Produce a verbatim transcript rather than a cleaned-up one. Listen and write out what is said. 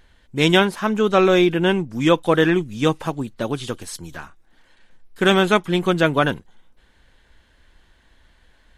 매년 삼조 달러에 이르는 무역 거래를 위협하고 있다고 지적했습니다. 그러면서 블링컨 장관은